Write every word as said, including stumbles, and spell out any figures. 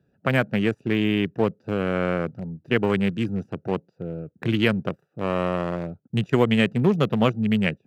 Понятно, если под, э, там, требования бизнеса, под, э, клиентов, а, ничего менять не нужно, то можно не менять.